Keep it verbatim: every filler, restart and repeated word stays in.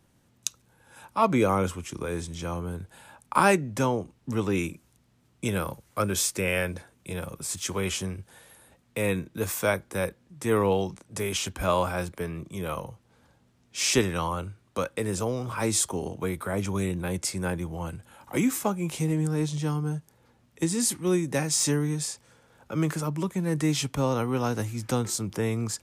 I'll be honest with you, ladies and gentlemen. I don't really, you know, understand, you know, the situation and the fact that dear old Dave Chappelle has been, you know, shitted on, but in his own high school where he graduated in nineteen ninety-one. Are you fucking kidding me, ladies and gentlemen? Is this really that serious? I mean, because I'm looking at Dave Chappelle and I realize that he's done some things